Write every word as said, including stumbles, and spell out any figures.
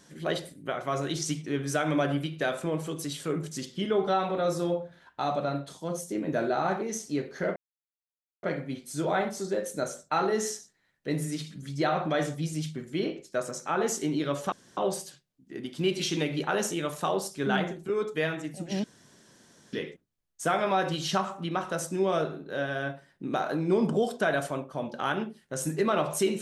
vielleicht, was weiß ich, sagen wir mal, die wiegt da fünfundvierzig, fünfzig Kilogramm oder so, aber dann trotzdem in der Lage ist, ihr Körpergewicht so einzusetzen, dass alles, wenn sie sich, wie die Art und Weise, wie sie sich bewegt, dass das alles in ihre Faust, die kinetische Energie, alles in ihre Faust geleitet wird, während sie zuschlägt. Sagen wir mal, die schafft, die macht das nur, äh, nur ein Bruchteil davon kommt an. Das sind immer noch zehn